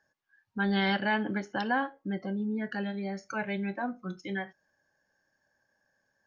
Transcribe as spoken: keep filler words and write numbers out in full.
Baina, erran bezala, metonimiak alegiazko erreinuetan funtzionatzen du.